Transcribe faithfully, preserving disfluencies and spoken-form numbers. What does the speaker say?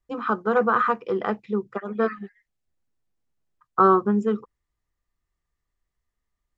انتي محضرة بقى حاجة الأكل والكلام ده؟ اه بنزل.